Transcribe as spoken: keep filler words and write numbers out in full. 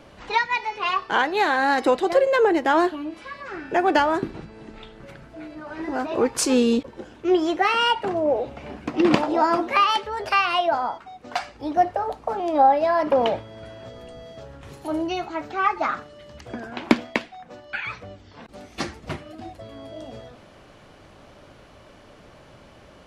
들어가도 돼? 아니야. 저거 터트린단 말이야. 나와. 괜찮아. 나고 나와. 와, 옳지. 음, 이거 해도. 이거 해도 돼요. 이거 조금 열어도. 언제 같이 하자. 응.